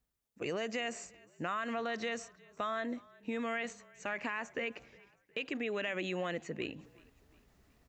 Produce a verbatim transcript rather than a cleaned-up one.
religious, non-religious, fun, humorous, sarcastic. It can be whatever you want it to be.